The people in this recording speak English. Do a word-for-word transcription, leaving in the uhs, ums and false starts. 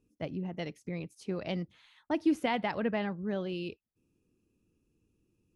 that you had that experience too. And like you said, that would have been a really